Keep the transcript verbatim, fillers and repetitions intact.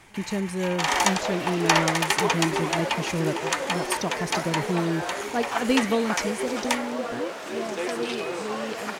In terms of answering emails, in terms of making sure that that stock has to go to who, like, are these volunteers that are doing all of that? Yeah, so we, we